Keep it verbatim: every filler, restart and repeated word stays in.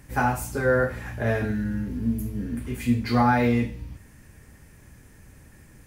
faster um, if you dry it